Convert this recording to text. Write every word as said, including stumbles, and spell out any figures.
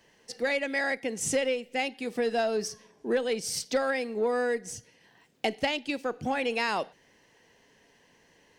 Great American City, thank you for those really stirring words, and thank you for pointing out